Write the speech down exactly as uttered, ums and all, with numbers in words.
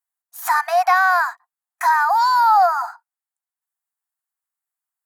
サメだ、買おう。